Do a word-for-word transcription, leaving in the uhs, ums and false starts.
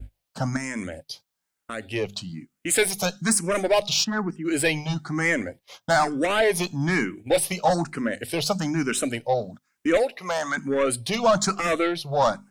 commandment I give to you. He says, it's a, this what I'm about to share with you is a new commandment. Now, why is it new? What's the old command? If there's something new, there's something old. The old commandment was, do unto others what?